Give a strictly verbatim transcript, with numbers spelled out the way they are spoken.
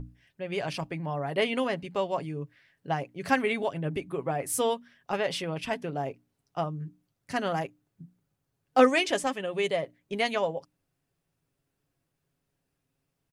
maybe a shopping mall, right? Then you know when people walk, you like you can't really walk in a big group, right? So after that, she will try to like um kind of like arrange herself in a way that in the end you all will walk